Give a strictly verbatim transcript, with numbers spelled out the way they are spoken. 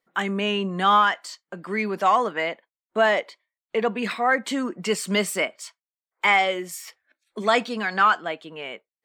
I may not agree with all of it, but it'll be hard to dismiss it as liking or not liking it.